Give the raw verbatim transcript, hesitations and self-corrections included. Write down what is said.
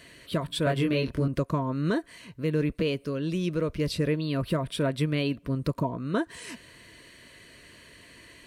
chiocciola gmail punto com, ve lo ripeto, libro piacere mio chiocciola gmail punto com.